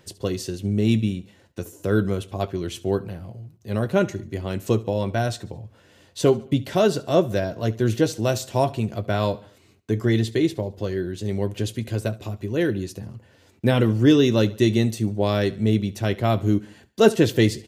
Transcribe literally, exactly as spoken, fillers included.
This place is maybe the third most popular sport now in our country, behind football and basketball. So because of that, like there's just less talking about the greatest baseball players anymore, just because that popularity is down. Now to really like dig into why maybe Ty Cobb, who, let's just face it,